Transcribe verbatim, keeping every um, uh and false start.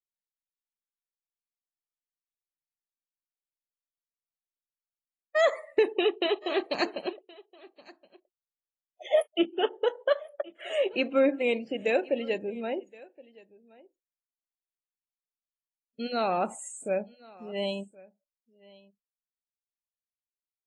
E por fim ele te deu Feliz Dia dos Mães? Nossa, gente.